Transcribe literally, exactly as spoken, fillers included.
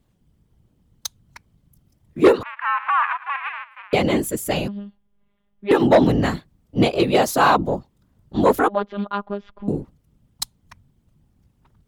Wiem yɛ ne nsesɛn ho. Wiem bɔ mu na na ewia so abɔ. Mbofra bɔtom akɔ school.